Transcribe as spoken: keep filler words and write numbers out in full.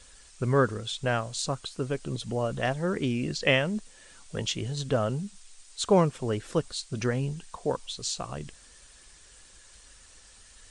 The murderess now sucks the victim's blood at her ease, and, when she has done, scornfully flicks the drained corpse aside.